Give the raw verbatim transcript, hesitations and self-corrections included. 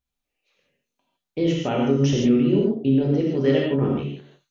És part d'un senyoriu i no té poder econòmic.